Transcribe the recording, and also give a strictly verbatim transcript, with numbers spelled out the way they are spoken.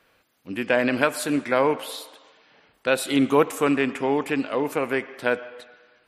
und in deinem Herzen glaubst, dass ihn Gott von den Toten auferweckt hat,